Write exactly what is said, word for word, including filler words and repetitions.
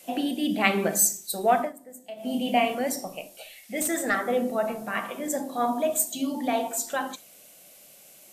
Epididymos. So what is this epididymos? Okay, this is another important part. It is a complex tube-like structure